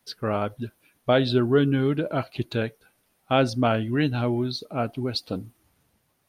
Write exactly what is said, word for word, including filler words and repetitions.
described by the renowned architect as "my greenhouse at Weston".